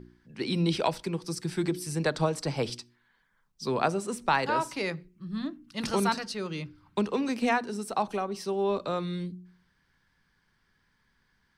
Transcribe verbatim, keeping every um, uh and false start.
ihnen nicht oft genug das Gefühl gibst, sie sind der tollste Hecht. So, also es ist beides. Ah, okay. Mhm. Interessante und, Theorie. Und umgekehrt ist es auch, glaube ich, so, ähm,